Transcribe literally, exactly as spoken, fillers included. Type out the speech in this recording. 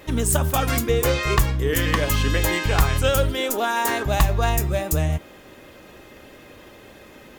Me suffering, baby. Yeah, she make me cry. Tell me why, why, why, why, why.